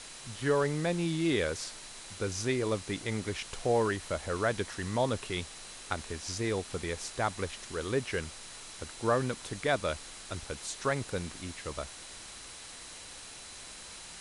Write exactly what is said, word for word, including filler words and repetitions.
During many years, the zeal of the English Tory for hereditary monarchy and his zeal for the established religion had grown up together and had strengthened each other.